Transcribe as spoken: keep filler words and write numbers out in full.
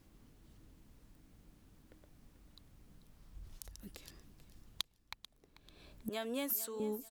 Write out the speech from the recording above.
Nyam nyen su